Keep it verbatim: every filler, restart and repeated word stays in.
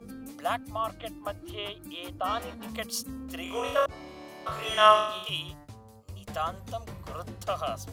Black market मध्ये एतानि tickets त्रीणाति इति नितान्तं क्रुद्धः अस्मि।